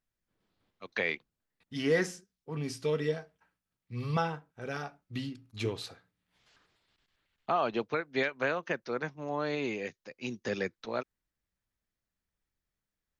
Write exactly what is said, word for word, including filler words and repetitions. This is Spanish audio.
Ok. Y es una historia maravillosa. Ah, yo pues, ve- veo que tú eres muy este, intelectual.